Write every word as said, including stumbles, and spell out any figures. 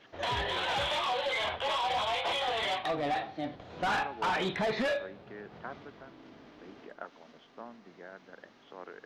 OK， 来，先三二一，开始。